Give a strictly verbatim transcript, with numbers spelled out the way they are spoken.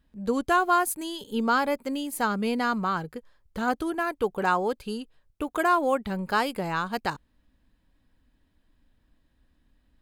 દૂતાવાસની ઈમારતની સામેના માર્ગ ધાતુના ટુકડાઓથી ટુકડાઓ ઢંકાઈ ગયા હતા.